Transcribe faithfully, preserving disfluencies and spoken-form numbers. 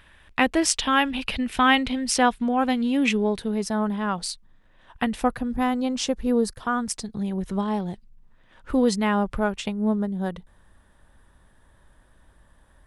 At this time he confined himself more than usual to his own house, and for companionship he was constantly with Violet, who was now approaching womanhood.